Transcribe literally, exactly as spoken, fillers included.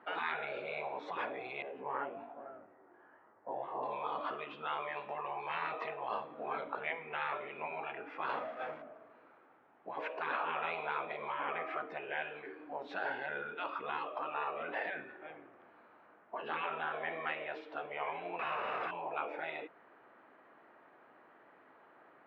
alihi wa sahbihi ajma'in. اللهم أخرجنا من ظلمات الوهم وأكرمنا بنور الفهم وافتح علينا بمعرفة العلم وسهل أخلاقنا بالحلم واجعلنا ممن يستمعون القول فيتبعون